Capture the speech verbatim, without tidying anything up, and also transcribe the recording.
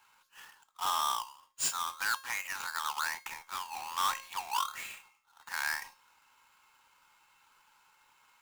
Um, so their pages are going to rank in Google, not yours, okay?